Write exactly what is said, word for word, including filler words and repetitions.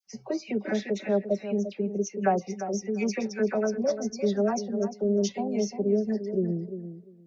Дискуссию прошлый под финским председательством свидетельствует о возможности и желательности уменьшения серьезных трений.